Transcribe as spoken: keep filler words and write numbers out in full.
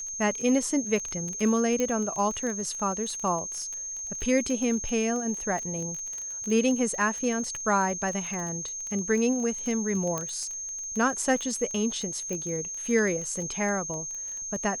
That innocent victim, immolated on the altar of his father's faults, appeared to him pale and threatening, leading his affianced bride by the hand, and bringing with him remorse, not such as the ancients figured, furious and terrible, but that